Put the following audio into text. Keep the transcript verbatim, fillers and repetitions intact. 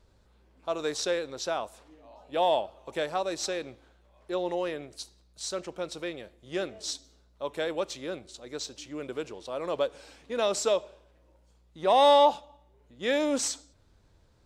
How do they say it in the South? Y'all. Okay, how do they say it in Illinois and central Pennsylvania? Yins. Okay, what's yins? I guess it's you individuals. I don't know, but, you know, so y'all, yous,